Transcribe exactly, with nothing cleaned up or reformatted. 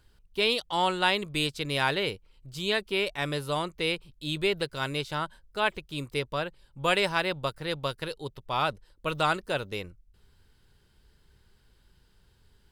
केईं ऑनलाइन बेचने आह्‌ले, जि'यां के अमेज़ान ते ईबे, दकानें शा घट्ट कीमतें पर बड़े हारे बक्खरे-बक्खरे उत्पाद प्रदान करदे न।